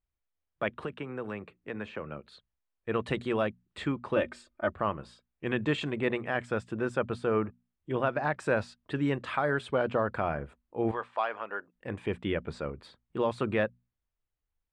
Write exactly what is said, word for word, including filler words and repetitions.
by clicking the link in the show notes. It'll take you like two clicks, I promise. In addition to getting access to this episode, you'll have access to the entire Swag archive, over five hundred fifty episodes. You'll also get